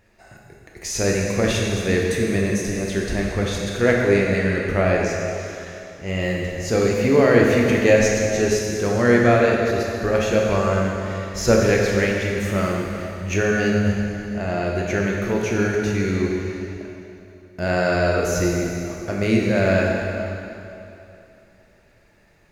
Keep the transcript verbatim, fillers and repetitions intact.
Exciting questions. They have two minutes to answer ten questions correctly, and they earn a prize. And so if you are a future guest, just don't worry about it. Just brush up on subjects ranging from German, uh, the German culture, to, uh, let's see, ama- uh,